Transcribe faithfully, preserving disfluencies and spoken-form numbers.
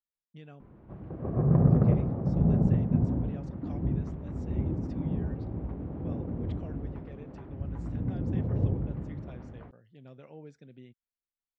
You know, okay, so let's say that somebody else will copy this. Let's say it's two years. Well, which card would you get into? The one that's ten times safer or the one that's two times safer? You know, they're always going to be